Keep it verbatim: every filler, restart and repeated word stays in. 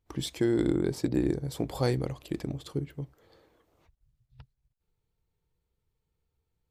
plus que à, ses dé- à son prime alors qu'il était monstrueux, tu vois.